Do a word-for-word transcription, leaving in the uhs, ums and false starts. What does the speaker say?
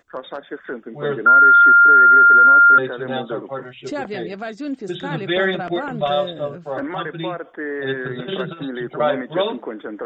Ca așa și sunt în continuare și spre regretele noastre încă avem un de lucru. Ce avem? Evaziuni fiscale, contrabandă? În mare parte, infracțiunile economice sunt concentrate